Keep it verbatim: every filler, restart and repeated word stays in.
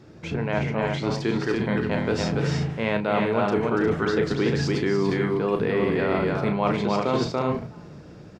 International, which is a student group here on campus, and um, we went to Peru for six weeks to build a uh, clean water system.